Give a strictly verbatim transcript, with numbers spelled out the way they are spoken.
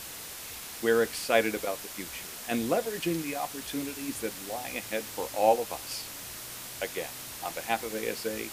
We're excited about the future and leveraging the opportunities that lie ahead for all of us. Again, on behalf of A S A,